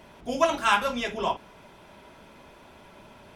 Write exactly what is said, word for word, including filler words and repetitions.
กูก็รำคาญเรื่องเมียกูหรอก